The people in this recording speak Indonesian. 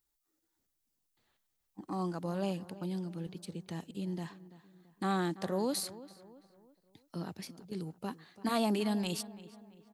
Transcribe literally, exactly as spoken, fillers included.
Oh, nggak boleh, pokoknya nggak boleh diceritain dah. Nah, terus eh, apa sih tadi lupa. Nah, yang di Indonesia